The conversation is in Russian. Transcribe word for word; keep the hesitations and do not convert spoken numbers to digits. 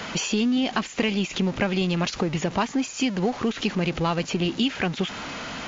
В Сении австралийским управлением морской безопасности двух русских мореплавателей и французских.